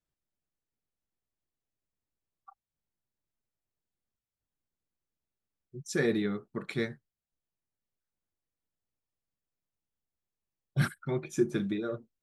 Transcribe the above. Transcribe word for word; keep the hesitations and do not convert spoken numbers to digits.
¿En serio? ¿Por qué? ¿Cómo que se te olvidó?